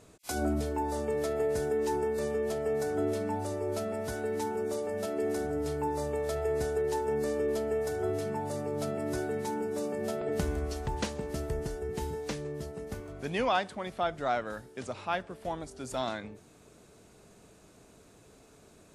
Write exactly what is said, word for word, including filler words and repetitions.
The new i twenty-five driver is a high-performance design